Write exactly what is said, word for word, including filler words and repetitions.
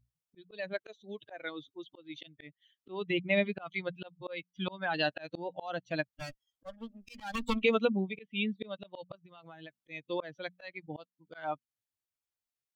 बिल्कुल ऐसा लगता है सूट कर रहे हैं उस उस पोज़ीशन पे। तो वो देखने में भी काफ़ी मतलब एक फ़्लो में आ जाता है, तो वो और अच्छा लगता है। और वो उनके गाने सुन के मतलब मूवी के सीन्स भी मतलब वापस दिमाग में आने लगते हैं, तो ऐसा लगता है कि बहुत अ